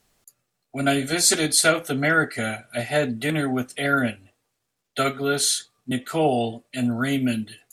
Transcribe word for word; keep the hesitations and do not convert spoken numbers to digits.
When I visited South America, I had dinner with Aaron, Douglas, Nicole, and Raymond.